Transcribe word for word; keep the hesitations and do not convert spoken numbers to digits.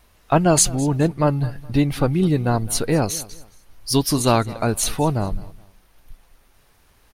Anderswo nennt man den Familiennamen zuerst, sozusagen als Vornamen.